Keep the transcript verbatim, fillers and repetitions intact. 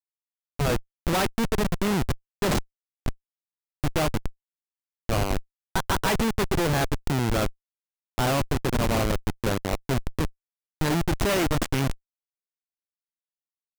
Uh, why people do just uh, I, I do think it will happen to you. Uh, I don't think they're going to want to let this right now. You know, you could say what's being